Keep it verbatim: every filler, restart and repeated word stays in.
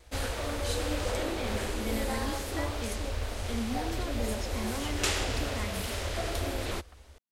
Generalista es el mundo de los fenómenos extraños.